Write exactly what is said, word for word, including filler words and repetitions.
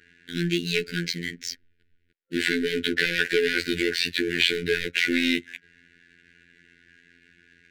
on the E U continent. If we want to characterize the drug situation, there are three